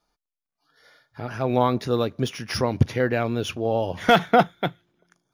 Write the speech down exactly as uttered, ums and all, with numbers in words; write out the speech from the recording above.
How how long till like Mister Trump tear down this wall?